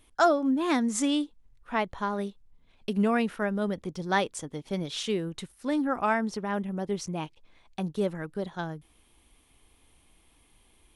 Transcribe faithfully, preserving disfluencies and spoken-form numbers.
"Oh, Mamsie!" cried Polly, ignoring for a moment the delights of the finished shoe, to fling her arms around her mother's neck and give her a good hug.